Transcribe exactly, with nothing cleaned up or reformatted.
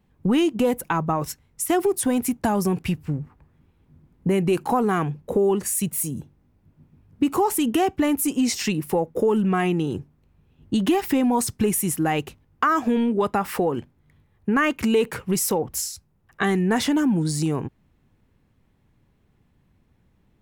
wey get about seven hundred twenty thousand pipo. Dem dey call am Coal City because e get plenty history for coal mining. E get famous places like Ahum Waterfall, Nike Lake Resorts, and National Museum.